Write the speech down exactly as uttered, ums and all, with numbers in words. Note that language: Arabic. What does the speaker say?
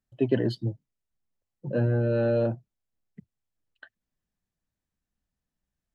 افتكر اسمه. آه